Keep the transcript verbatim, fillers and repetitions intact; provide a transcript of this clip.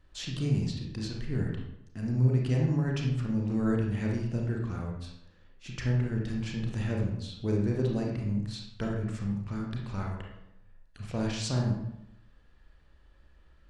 She gazed, it disappeared, and the moon again emerging from the lurid and heavy thunderclouds, she turned her attention to the heavens, where the vivid lightnings darted from cloud to cloud and flashed silent.